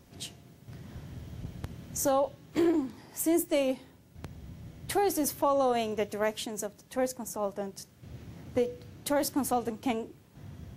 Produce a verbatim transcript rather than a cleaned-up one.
So since the tourist is following the directions of the tourist consultant, the tourist consultant can